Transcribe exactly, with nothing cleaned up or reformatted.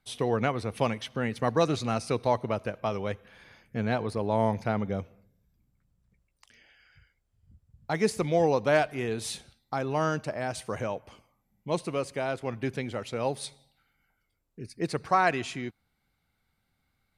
store, and that was a fun experience. My brothers and I still talk about that, by the way, and that was a long time ago. I guess the moral of that is I learned to ask for help. Most of us guys want to do things ourselves. It's, it's a pride issue.